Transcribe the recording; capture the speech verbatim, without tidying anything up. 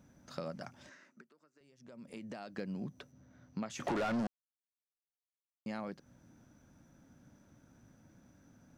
חרדה. בתוך הזה יש גם דאגנות, מה שכולנו